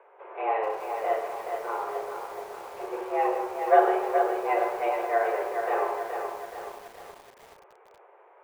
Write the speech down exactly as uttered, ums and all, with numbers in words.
And, and, and, and, um, and you can't, really, really can't take care of it, you know.